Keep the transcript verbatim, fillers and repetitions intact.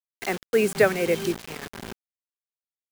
and please donate if you can.